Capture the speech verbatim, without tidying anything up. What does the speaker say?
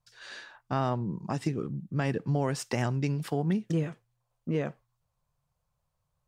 Um, I think it made it more astounding for me. Yeah, yeah.